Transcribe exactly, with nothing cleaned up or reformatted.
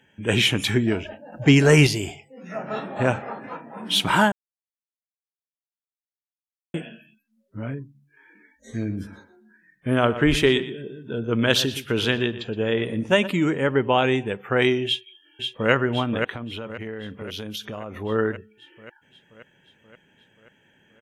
recommendation to you is be lazy. Yeah. Smile. Right? And, and I appreciate the, the message presented today. And thank you, everybody that prays, for everyone that comes up here and presents God's Word.